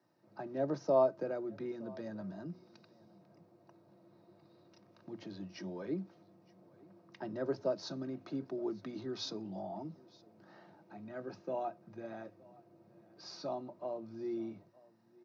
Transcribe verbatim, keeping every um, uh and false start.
I never thought that I would be in the band I'm in, which is a joy. I never thought so many people would be here so long. I never thought that some of the